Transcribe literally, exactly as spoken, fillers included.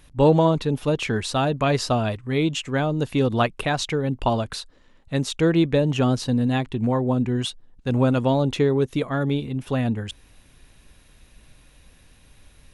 Beaumont and Fletcher, side by side, raged round the field like Castor and Pollux, and sturdy Ben Jonson enacted more wonders than when a volunteer with the army in Flanders.